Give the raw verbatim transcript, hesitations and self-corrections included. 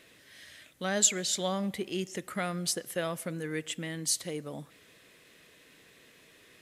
Lazarus longed to eat the crumbs that fell from the rich man's table.